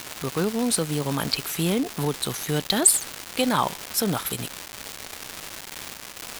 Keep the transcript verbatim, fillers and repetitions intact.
Berührung sowie Romantik fehlen. Wozu führt das? Genau, zu noch weniger.